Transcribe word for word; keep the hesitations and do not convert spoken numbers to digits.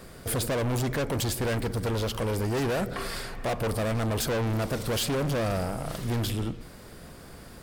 La Festa de la Música consistirà en que totes les escoles de Lleida aportaran amb el seu alumnat actuacions a, dins